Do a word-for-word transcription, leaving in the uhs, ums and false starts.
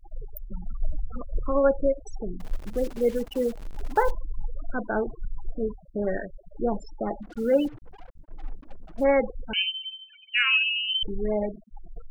politics and great literature, but about his hair. Yes, that great head of red